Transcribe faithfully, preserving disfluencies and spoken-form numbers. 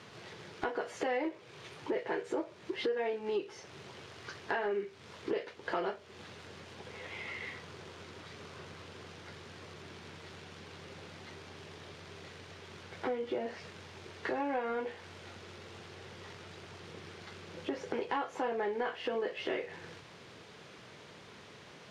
I've got Stone lip pencil, which is a very mute um, lip colour. And just go around just on the outside of my natural lip shape.